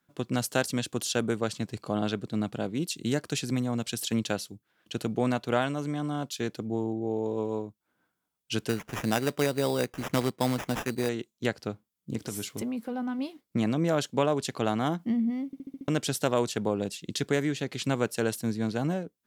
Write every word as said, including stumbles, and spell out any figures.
Na starcie miałeś potrzeby właśnie tych kolan, żeby to naprawić. I jak to się zmieniało na przestrzeni czasu? Czy to była naturalna zmiana, czy to było, że to, to się nagle pojawiało jakiś nowy pomysł na ciebie? Jak to? Jak to wyszło? Z tymi kolanami? Nie, no miałeś, bolały cię kolana, mhm. one przestawały cię boleć. I czy pojawiły się jakieś nowe cele z tym związane?